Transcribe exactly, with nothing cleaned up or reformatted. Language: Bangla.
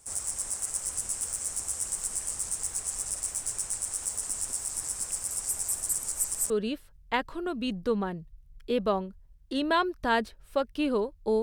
শরীফ এখনও বিদ্যমান এবং ইমাম তাজ ফকীহ ও